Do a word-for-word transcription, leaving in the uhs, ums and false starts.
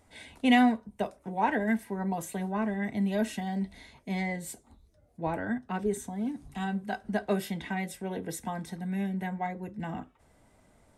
You know, the water, if we're mostly water in the ocean, is water, obviously. Um, the, the ocean tides really respond to the moon, then why would not